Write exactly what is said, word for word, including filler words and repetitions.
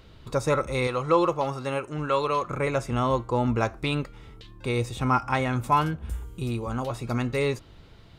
hacer eh, los logros. Vamos a tener un logro relacionado con Blackpink que se llama I Am Fun. Y bueno, básicamente